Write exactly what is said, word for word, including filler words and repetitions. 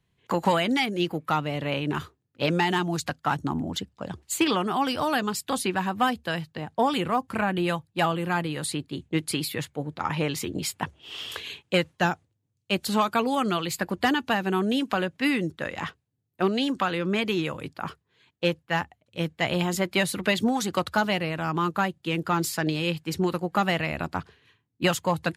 koko ennen niin kuin kavereina. En mä enää muistakaan, että ne on muusikkoja. Silloin oli olemassa tosi vähän vaihtoehtoja. Oli Rockradio ja oli Radio City, nyt siis jos puhutaan Helsingistä. Että, että se on aika luonnollista, kun tänä päivänä on niin paljon pyyntöjä, on niin paljon medioita, että, että eihän se, että jos rupeisi muusikot kavereeraamaan kaikkien kanssa, niin ei ehtisi muuta kuin kavereerata. Jos kohta